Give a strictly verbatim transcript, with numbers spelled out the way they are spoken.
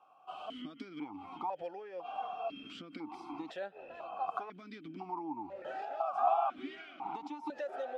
Atât vrem. Capul lui și atât. De ce? Că e banditul numărul unu. De ce sunteți